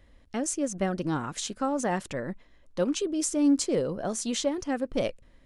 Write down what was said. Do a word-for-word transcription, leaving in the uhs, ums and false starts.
As he is bounding off, she calls after, "Don't you be staying too, else you shan't have a pick."